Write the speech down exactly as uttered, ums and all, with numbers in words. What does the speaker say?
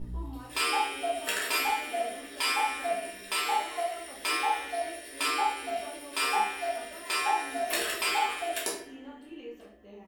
ले सकते हैं।